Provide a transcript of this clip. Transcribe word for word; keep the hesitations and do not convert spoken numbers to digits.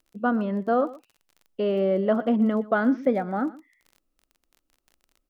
equipamiento, eh, los snow pants se llama.